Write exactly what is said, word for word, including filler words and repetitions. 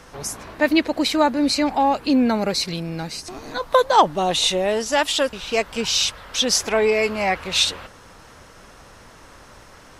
Pewnie pokusiłabym się o inną roślinność. No podoba się. Zawsze jakieś przystrojenie, jakieś